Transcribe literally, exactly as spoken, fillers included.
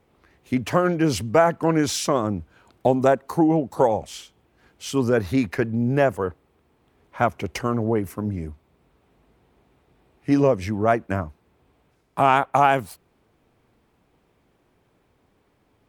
He turned his back on his son on that cruel cross so that he could never have to turn away from you. He loves you right now. I, I've